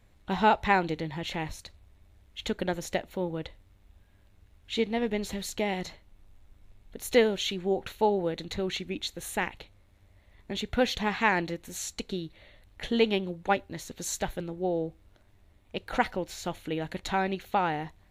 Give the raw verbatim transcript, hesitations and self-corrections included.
Her heart pounded in her chest. She took another step forward. She had never been so scared. But still she walked forward until she reached the sack, and she pushed her hand into the sticky, clinging whiteness of the stuff in the wall. It crackled softly like a tiny fire,